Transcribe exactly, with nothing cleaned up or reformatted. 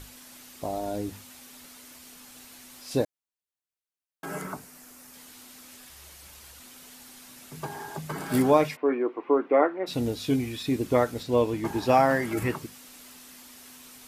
five, six. You watch for your preferred darkness, and as soon as you see the darkness level you desire, you hit the